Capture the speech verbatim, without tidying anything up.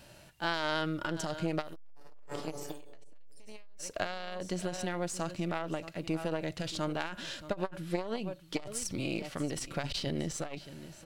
Um, I'm talking about Uh, this listener was talking about, like, I do feel like I touched on that, but what really gets me from this question is like,